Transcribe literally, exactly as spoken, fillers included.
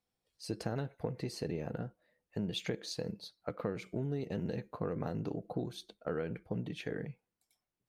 "Sitana ponticeriana" in the strict sense occurs only in the Coromandel Coast around Pondicherry.